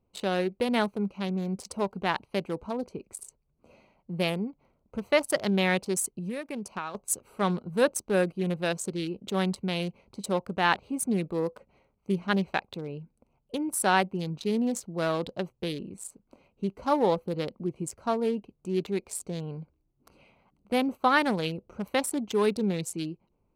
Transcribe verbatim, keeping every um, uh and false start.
show, Ben Eltham came in to talk about federal politics. Then, Professor Emeritus Jürgen Tautz from Würzburg University joined me to talk about his new book, The Honey Factory, Inside the Ingenious World of Bees. He co-authored it with his colleague Diederik Steen. Then finally, Professor Joy DeMuesy